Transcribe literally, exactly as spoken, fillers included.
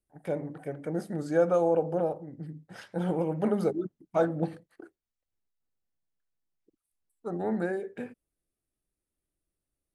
كان كان كان اسمه زيادة وربنا وربنا مزود حجمه. المهم ايه،